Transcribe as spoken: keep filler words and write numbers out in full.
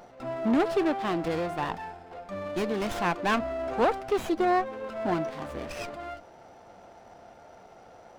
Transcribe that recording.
نوکی به پنجره زد. یه دونه شبنم پرت کشید و منتظر شد.